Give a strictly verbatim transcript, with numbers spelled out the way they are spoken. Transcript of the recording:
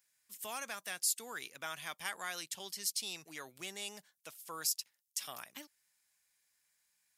thought about that story, about how Pat Riley told his team, we are winning the first time. I-